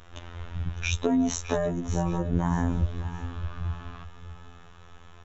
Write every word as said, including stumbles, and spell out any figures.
что не ставит заводная.